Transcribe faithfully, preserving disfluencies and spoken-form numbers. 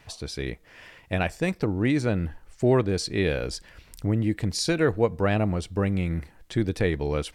apostasy. And I think the reason for this is when you consider what Branham was bringing to the table as